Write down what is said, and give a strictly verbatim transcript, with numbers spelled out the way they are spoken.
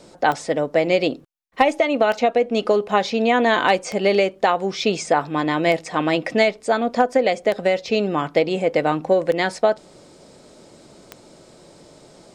տասը րոպեներին։ Հայաստանի վարչապետ Նիկոլ Փաշինյանը այցելել է Տավուշի սահմանամերձ համայնքներ, ծանոթացել այստեղ վերջին մարտերի հետևանքով վնասված